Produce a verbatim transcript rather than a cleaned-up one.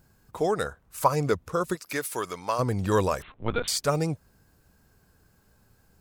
Corner. Find the perfect gift for the mom in your life with a stunning